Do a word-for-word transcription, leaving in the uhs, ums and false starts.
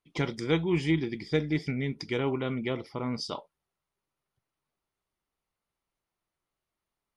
Yekker-d d agujil deg tallit-nni n tegrawla mgal Fransa.